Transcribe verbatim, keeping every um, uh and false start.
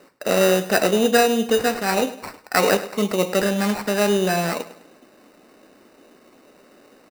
آه تقريبا تسع ساعات. اوقات كنت بضطر ان انا اشتغل